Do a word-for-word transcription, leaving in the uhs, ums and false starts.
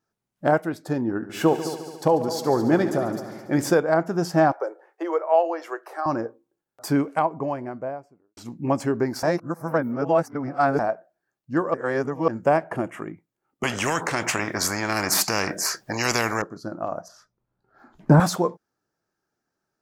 After his tenure, Schultz told this story many times, and he said after this happened, he would always recount it to outgoing ambassadors. Once who were being said, hey, your friend Middle East doing that, your area, they're in that country. But your country is the United States, and you're there to represent us. That's what